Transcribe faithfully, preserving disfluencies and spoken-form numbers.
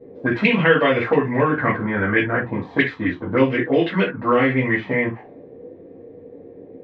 The team hired by the Ford Motor Company in the mid nineteen sixties to build the ultimate driving machine